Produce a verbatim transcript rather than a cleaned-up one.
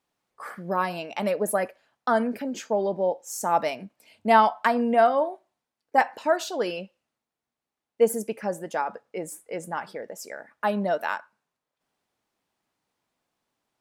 crying, and it was like uncontrollable sobbing. Now, I know that partially this is because the job is is not here this year. I know that.